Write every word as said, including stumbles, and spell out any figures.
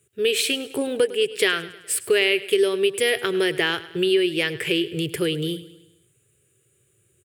ꯃꯤꯁꯤꯡ ꯀꯨꯡꯕꯒꯤ ꯆꯥꯡ square kilometre ꯑꯃꯗ ꯃꯤꯑꯣꯏ ꯌꯥꯡꯈꯩ ꯅꯤꯊꯣꯢꯅꯤ꯫